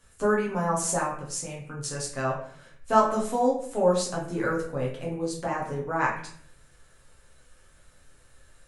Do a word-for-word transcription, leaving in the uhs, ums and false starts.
thirty miles south of San Francisco, felt the full force of the earthquake and was badly wrecked.